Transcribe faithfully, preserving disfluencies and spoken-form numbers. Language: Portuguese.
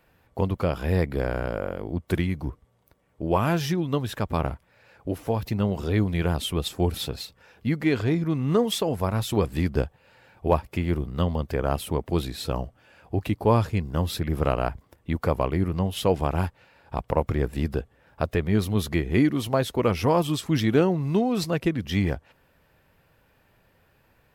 quando carrega o trigo. O ágil não escapará, o forte não reunirá suas forças, e o guerreiro não salvará sua vida. O arqueiro não manterá sua posição, o que corre não se livrará, e o cavaleiro não salvará a própria vida. Até mesmo os guerreiros mais corajosos fugirão nus naquele dia.